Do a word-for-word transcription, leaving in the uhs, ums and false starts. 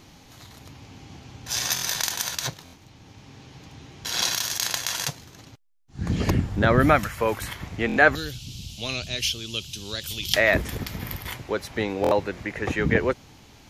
Now remember, folks, you never want to actually look directly at what's being welded because you'll get what